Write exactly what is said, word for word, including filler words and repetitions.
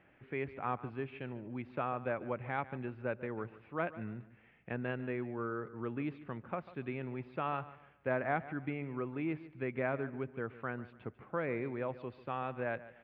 faced opposition, we saw that what happened is that they were threatened and then they were released from custody, and we saw that after being released, they gathered with their friends to pray. We also saw that